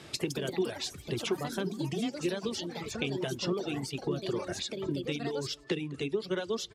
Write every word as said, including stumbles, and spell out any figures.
Las temperaturas, de hecho, bajan diez grados en tan solo veinticuatro horas. De los treinta y dos grados